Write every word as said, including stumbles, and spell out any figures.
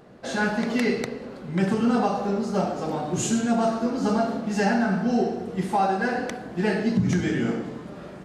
Şer'teki metoduna baktığımız zaman, usulüne baktığımız zaman bize hemen bu ifadeler birer ipucu veriyor.